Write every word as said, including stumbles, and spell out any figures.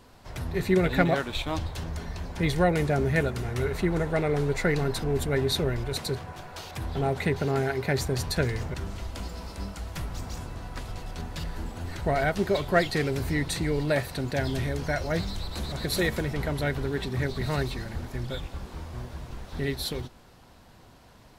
If you want to come up, the shot. He's rolling down the hill at the moment. If you want to run along the tree line towards where you saw him, just to, and I'll keep an eye out in case there's two. But... Right, I haven't got a great deal of a view to your left and down the hill that way. I can see if anything comes over the ridge of the hill behind you and everything, but you need to sort of